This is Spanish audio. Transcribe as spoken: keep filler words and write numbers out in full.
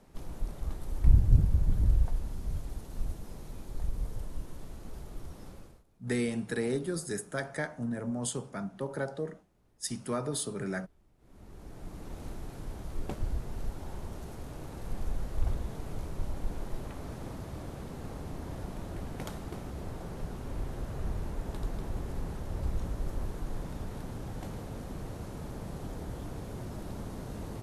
De entre ellos destaca un hermoso Pantocrátor situado sobre la